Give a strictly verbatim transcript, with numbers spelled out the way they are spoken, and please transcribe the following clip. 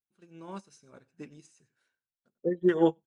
Falei: "Nossa senhora, que delícia".